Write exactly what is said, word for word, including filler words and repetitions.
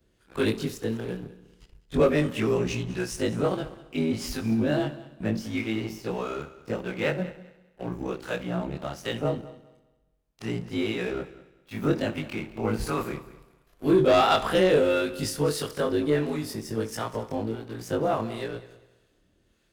Collectif Stanford. Toi-même, tu es origine de Stanford, et ce moulin, même s'il est sur euh, terre de guêpe, on le voit très bien en étant à Stanford, t'es, t'es, euh, tu veux t'impliquer pour le sauver. Oui, bah après, euh, qu'il soit sur terre de game, oui, c'est, c'est vrai que c'est important de, de le savoir, mais euh,